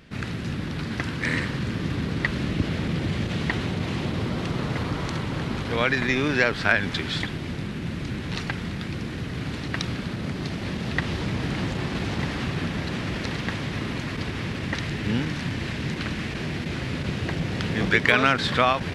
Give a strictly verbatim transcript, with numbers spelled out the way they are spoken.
What is the use of scientists? Hmm? If they cannot stop,